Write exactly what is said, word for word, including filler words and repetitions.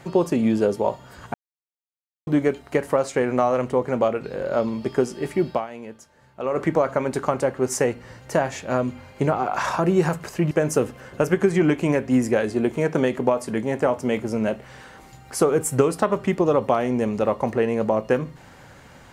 Simple to use as well. I do get, get frustrated now that I'm talking about it, um, because if you're buying it, a lot of people I come into contact with say, Tash, um, you know, how do you have three D expensive? That's because you're looking at these guys, you're looking at the MakerBots, you're looking at the Ultimakers and that. So it's those type of people that are buying them that are complaining about them.